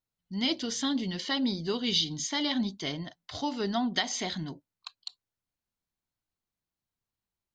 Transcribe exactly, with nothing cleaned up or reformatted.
Naît au sein d'une famille d'origine salernitaine provenant d'Acerno.